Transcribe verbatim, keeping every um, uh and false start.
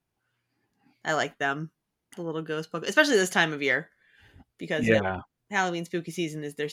I like them. The little ghost book, especially this time of year, because yeah. you know, Halloween spooky season is their